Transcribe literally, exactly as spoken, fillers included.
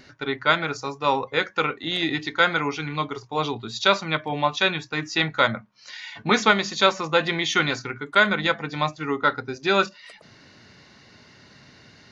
некоторые камеры создал Эктор, и эти камеры уже немного расположил. То есть сейчас у меня по умолчанию стоит семь камер. Мы с вами сейчас создадим еще несколько камер, я продемонстрирую, как это сделать.